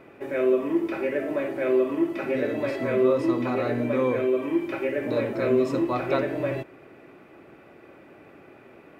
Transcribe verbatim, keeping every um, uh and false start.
film, akhirnya aku main film, akhirnya aku main film sama Rando, dan kami sepakat